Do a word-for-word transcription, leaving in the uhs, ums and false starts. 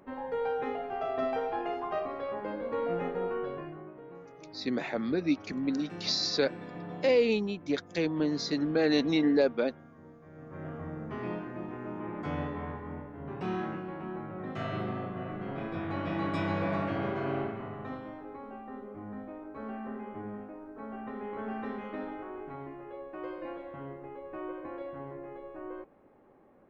Si Mḥemmed ikemmel ikess ayen i d-iqqimen s lmal-nni n Laban.